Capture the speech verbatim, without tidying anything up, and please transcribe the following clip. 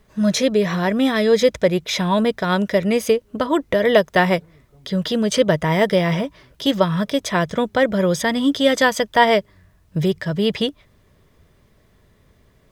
मुझे बिहार में आयोजित परीक्षाओं में काम करने से बहुत डर लगता है क्योंकि मुझे बताया गया है कि वहाँ के छात्रों पर भरोसा नहीं किया जा सकता है। वे कभी भी